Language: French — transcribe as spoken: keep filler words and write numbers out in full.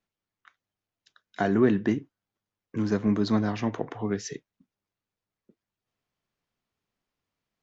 À l'O L B, nous avons besoin d'argent pour progresser.